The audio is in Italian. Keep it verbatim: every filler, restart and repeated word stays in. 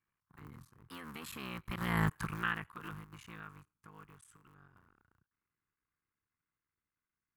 Eh, sì. Io invece, per eh, tornare a quello che diceva Vittorio sul,